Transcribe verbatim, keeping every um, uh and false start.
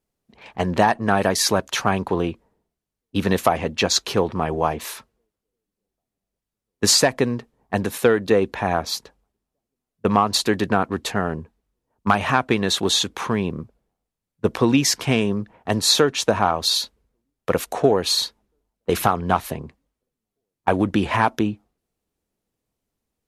And that night I slept tranquilly, even if I had just killed my wife. The second and the third day passed. The monster did not return. My happiness was supreme. The police came and searched the house, but of course, they found nothing. I would be happy